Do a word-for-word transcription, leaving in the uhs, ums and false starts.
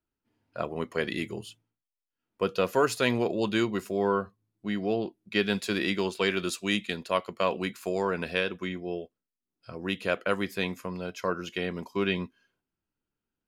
uh, when we play the Eagles. But the uh, first thing what we'll do before we will get into the Eagles later this week and talk about week four and ahead, we will uh, recap everything from the Chargers game, including